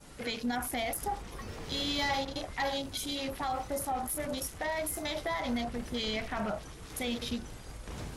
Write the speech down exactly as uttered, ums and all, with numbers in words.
feito na festa. E aí a gente fala pro pessoal do serviço pra eles também ajudarem, né? Porque acaba, se a gente